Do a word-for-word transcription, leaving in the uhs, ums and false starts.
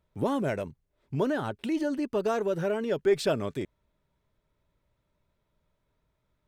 વાહ, મેડમ! મને આટલી જલ્દી પગાર વધારાની અપેક્ષા નહોતી!